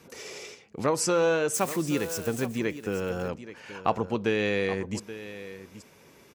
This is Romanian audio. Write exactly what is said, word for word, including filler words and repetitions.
Vreau să, să aflu direct, să te întreb direct, apropo de...